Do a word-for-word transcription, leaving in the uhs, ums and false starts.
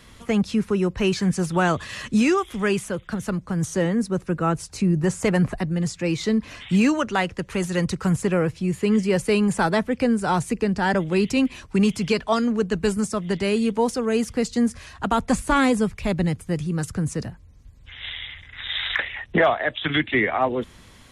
Thank you for your patience as well. You have raised some concerns with regards to the seventh administration. You would like the president to consider a few things. You're saying South Africans are sick and tired of waiting. We need to get on with the business of the day. You've also raised questions about the size of cabinet that he must consider. Yeah, absolutely. I was